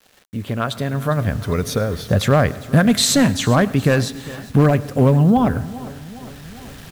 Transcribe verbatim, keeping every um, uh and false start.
You cannot stand in front of him. That's what it says. That's right. That makes sense, right? Because we're like oil and water.